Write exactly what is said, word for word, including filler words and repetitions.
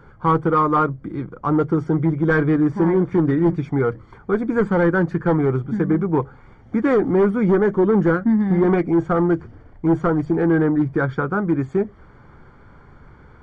hatıralar anlatılsın, bilgiler verilsin, evet. mümkün değil, yetişmiyor. Onun için biz de saraydan çıkamıyoruz. Bu Hı-hı. sebebi bu. Bir de mevzu yemek olunca, Hı-hı. yemek insanlık, insan için en önemli ihtiyaçlardan birisi.